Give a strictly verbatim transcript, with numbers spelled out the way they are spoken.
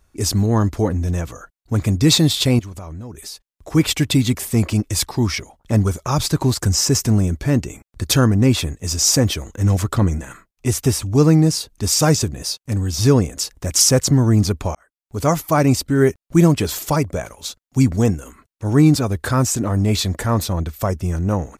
is more important than ever. When conditions change without notice, quick strategic thinking is crucial. And with obstacles consistently impending, determination is essential in overcoming them. It's this willingness, decisiveness, and resilience that sets Marines apart. With our fighting spirit, we don't just fight battles, we win them. Marines are the constant our nation counts on to fight the unknown.